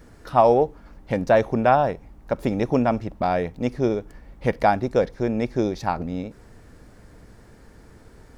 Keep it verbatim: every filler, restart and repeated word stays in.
เขาเห็นใจคุณได้กับสิ่งที่คุณทำผิดไปนี่คือเหตุการณ์ที่เกิดขึ้นนี่คือฉากนี้